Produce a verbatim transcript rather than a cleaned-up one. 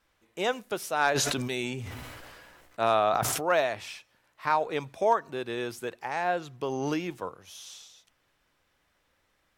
emphasized to me uh, afresh how important it is that as believers